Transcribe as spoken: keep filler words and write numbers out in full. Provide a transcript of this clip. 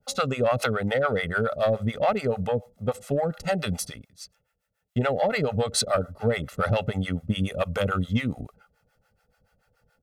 also the author and narrator of the audiobook, The Four Tendencies. You know, audiobooks are great for helping you be a better you.